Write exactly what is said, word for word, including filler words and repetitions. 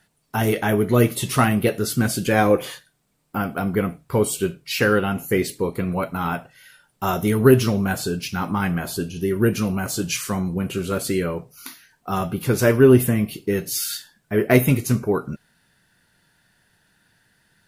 I, I would like to try and get this message out. I'm, I'm going to post it, share it on Facebook and whatnot. Uh, the original message, not my message, the original message from Winters S E O, uh, because I really think it's, I, I think it's important.